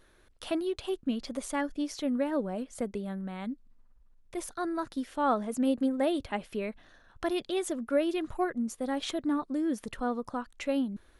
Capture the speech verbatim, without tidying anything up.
"Can you take me to the South Eastern Railway?" said the young man. "This unlucky fall has made me late, I fear, but it is of great importance that I should not lose the twelve o'clock train."